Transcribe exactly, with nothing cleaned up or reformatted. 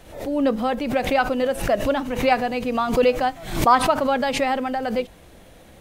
पूर्ण भर्ती प्रक्रिया को निरस्त कर पुनः प्रक्रिया करने की मांग को लेकर भाजपा कवर्धा शहर मंडल अध्यक्ष